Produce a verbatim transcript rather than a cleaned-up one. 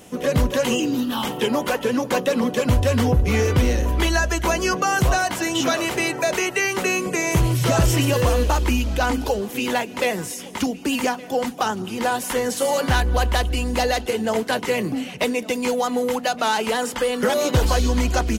Tenu tenu, tenuka tenuka tenu tenu tenu, baby. Me love it when you bounce that thing, funny beat, baby, ding ding ding. Girl, see your bumper big and comfy like Benz. To be a compangula sense, oh not what a thing, girl, a ten out of ten. Anything you want me woulda buy and spend. Rock it over you, make a